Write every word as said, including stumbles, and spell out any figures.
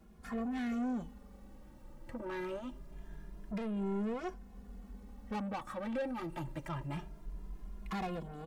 เขาแล้วไงถูกไหมหรือลองบอกเขาว่าเลื่อนงานแต่งไปก่อนไหมอะไรอย่างนี้